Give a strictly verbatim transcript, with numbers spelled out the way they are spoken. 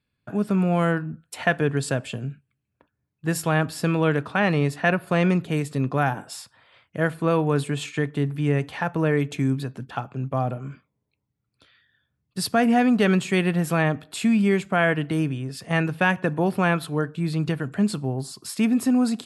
with a more tepid reception. This lamp, similar to Clanny's, had a flame encased in glass. Airflow was restricted via capillary tubes at the top and bottom. Despite having demonstrated his lamp two years prior to Davies, and the fact that both lamps worked using different principles, Stephenson was accused